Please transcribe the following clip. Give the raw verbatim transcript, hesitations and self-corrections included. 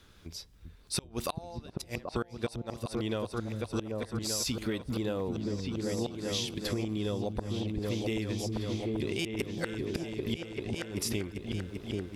So with all the tampering going on, you know, you know, secret, you know, secret between, you know, LeBron and Davis, it's team.